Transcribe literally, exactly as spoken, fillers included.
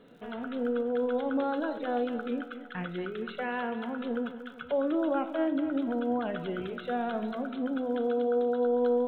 ọmọ ọlọ́jọ́ ìbí àjèyí ṣàmọ́dún olúwafẹ́mi o àjèyí ṣàmọ́dún o.